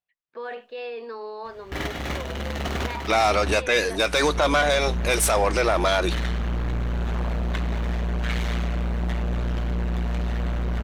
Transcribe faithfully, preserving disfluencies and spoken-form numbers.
porque no, no me gustó, no. O sea, Claro, ya te, entiendo. ya te gusta más el, el sabor de la Mari.